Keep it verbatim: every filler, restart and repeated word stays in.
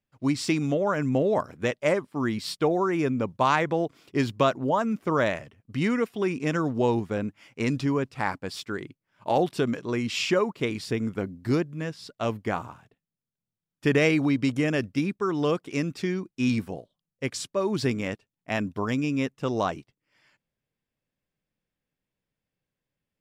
We see more and more that every story in the Bible is but one thread, beautifully interwoven into a tapestry, ultimately showcasing the goodness of God. Today, we begin a deeper look into evil, exposing it and bringing it to light.